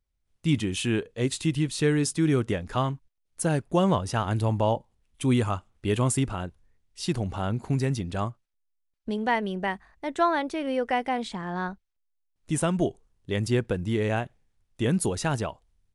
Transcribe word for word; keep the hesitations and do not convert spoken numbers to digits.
地址是 h t t p cherry studio 点 com， 在官网下安装包，注意哈，别装 C 盘，系统盘空间紧张。明白明白，那装完这个又该干啥了？第三步，连接本地 A I， 点左下角